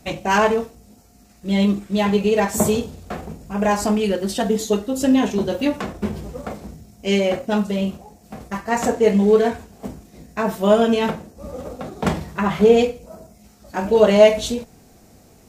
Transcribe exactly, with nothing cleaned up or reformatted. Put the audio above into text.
comentário. Minha, minha amiga Iraci. Um abraço, amiga. Deus te abençoe. Tudo você me ajuda, viu? É, também a Cássia Ternura, a Vânia, a Rê, a Gorete,